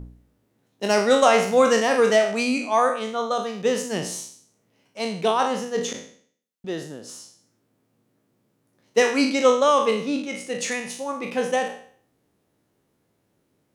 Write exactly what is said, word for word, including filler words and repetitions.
And I realize more than ever that we are in the loving business. And God is in the transforming business. That we get to love and He gets to transform, because that